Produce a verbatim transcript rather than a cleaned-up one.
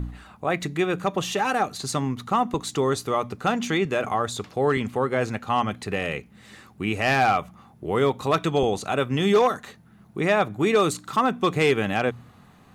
I'd like to give a couple shout outs to some comic book stores throughout the country that are supporting Four Guys in a Comic today. We have Royal Collectibles out of New York. We have Guido's Comic Book Haven out of